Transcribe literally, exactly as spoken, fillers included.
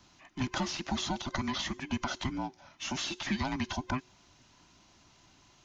Les principaux centres commerciaux du département sont situés dans la métropole.